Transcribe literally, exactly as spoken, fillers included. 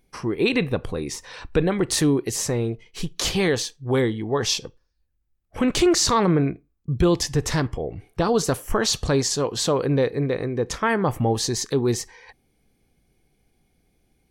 created the place. But number two, it's saying he cares where you worship. When King Solomon built the temple, that was the first place. So, so in the in the in the time of Moses, it was